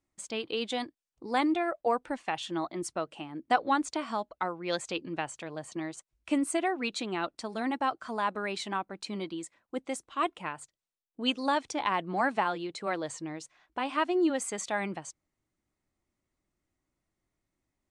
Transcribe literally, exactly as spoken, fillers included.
estate agent, lender, or professional in Spokane that wants to help our real estate investor listeners, consider reaching out to learn about collaboration opportunities with this podcast. We'd love to add more value to our listeners by having you assist our investors.